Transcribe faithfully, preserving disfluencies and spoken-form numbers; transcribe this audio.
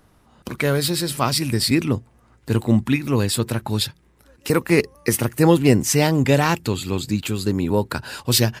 Porque a veces es fácil decirlo, pero cumplirlo es otra cosa. Quiero que extractemos bien, sean gratos los dichos de mi boca. O sea,